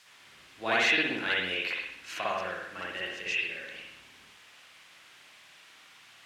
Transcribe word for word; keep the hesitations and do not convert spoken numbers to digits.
Why shouldn't I make Father my beneficiary?